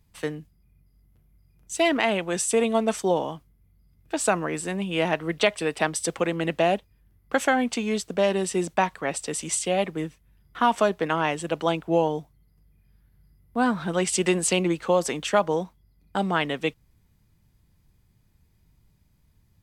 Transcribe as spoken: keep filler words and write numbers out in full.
Sam A was sitting on the floor. For some reason, he had rejected attempts to put him in a bed, preferring to use the bed as his backrest as he stared with half-open eyes at a blank wall. Well, at least he didn't seem to be causing trouble. A minor victim.